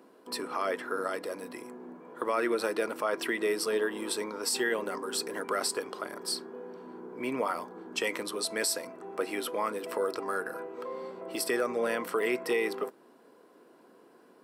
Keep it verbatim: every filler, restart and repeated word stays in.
to hide her identity. Her body was identified three days later using the serial numbers in her breast implants. Meanwhile, Jenkins was missing, but he was wanted for the murder. He stayed on the lam for eight days before